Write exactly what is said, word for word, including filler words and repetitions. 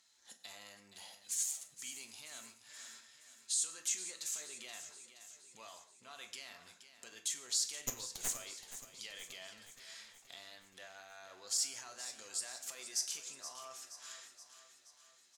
and beating him so the two get to fight again. Well, not again, but the two are scheduled to fight yet again, and uh, we'll see how that goes. That fight is kicking off